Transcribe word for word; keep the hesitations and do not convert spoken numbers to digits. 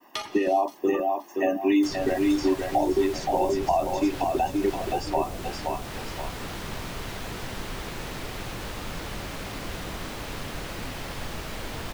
Thereafter, Henry's friends would always call Archie a blanket plus one plus one.